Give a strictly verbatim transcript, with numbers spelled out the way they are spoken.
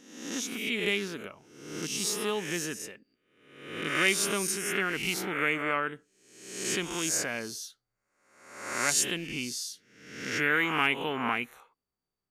just a few days ago, but she still visits it. The gravestone sits there in a peaceful graveyard, simply says, "Rest in peace, Jerry Michael Mike